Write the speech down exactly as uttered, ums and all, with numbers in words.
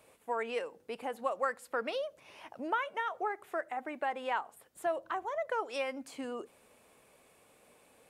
for you, because what works for me might not work for everybody else. So I want to go into